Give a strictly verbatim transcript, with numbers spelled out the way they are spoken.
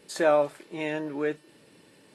itself in with